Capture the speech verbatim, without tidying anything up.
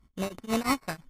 making an offer.